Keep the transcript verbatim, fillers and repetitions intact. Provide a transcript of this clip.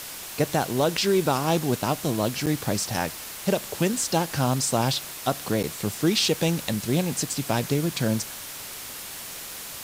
Get that luxury vibe without the luxury price tag. Hit up quince.com slash upgrade for free shipping and three sixty-five day returns.